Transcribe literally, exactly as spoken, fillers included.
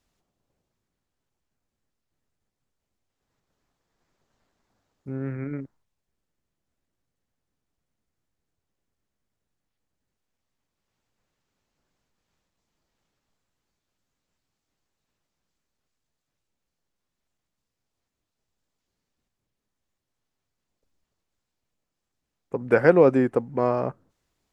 مهم. طب دي حلوة دي. طب ما